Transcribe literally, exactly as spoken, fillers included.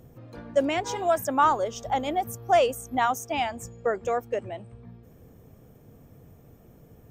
The mansion was demolished, and in its place now stands Bergdorf Goodman.